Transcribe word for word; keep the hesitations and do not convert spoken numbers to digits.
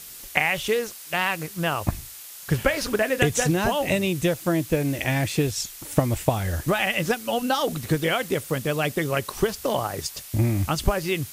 Ashes? Nah, no. Because basically, that is that, it's that's not bone. Any different than ashes from a fire. Right. Is that, oh, no, because they are different. They're like, they're like crystallized. Mm. I'm surprised you didn't